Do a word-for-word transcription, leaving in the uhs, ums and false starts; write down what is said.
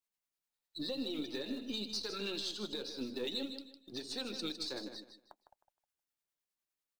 llan yimdanen i yettamnen s tudert n dayem deffir n tmettant.